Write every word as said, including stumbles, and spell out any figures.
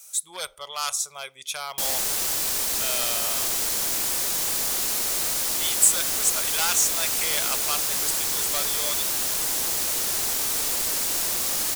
due per l'Arsenal, diciamo, eh, Leeds, questa, l'Arsenal che a parte questi due sbaglioni